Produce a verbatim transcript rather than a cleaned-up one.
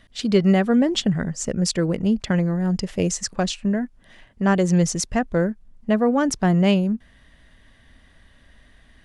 "She didn't ever mention her," said Mister Whitney, turning around to face his questioner. "Not as Missus Pepper. Never once by name."